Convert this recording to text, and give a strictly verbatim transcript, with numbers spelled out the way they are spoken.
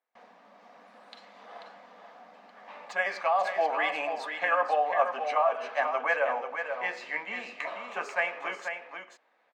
Today's gospel readings, parable of the judge and the widow, is unique to Saint Luke's